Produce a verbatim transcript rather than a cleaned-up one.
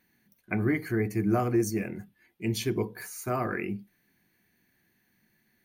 and recreated L'Arlésienne in Cheboksary.